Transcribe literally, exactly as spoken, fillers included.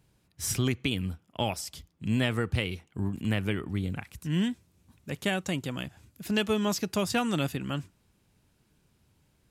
Slip in, ask, never pay, r- never reenact. Mm, det kan jag tänka mig. Jag funderar på hur man ska ta sig an den här filmen.